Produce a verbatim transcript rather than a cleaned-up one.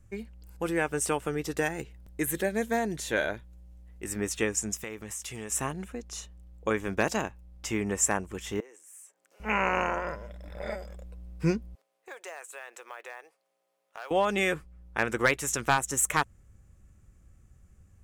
What do you have in store for me today? Is it an adventure? Is it Miss Josephn's famous tuna sandwich? Or even better, tuna sandwiches? Hmm? Who dares to enter my den? I warn you, I am the greatest and fastest cat